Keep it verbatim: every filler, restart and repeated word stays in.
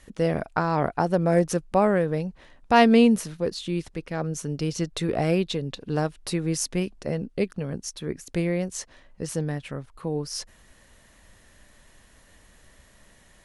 There are other modes of borrowing, by means of which youth becomes indebted to age and love to respect and ignorance to experience is a matter of course.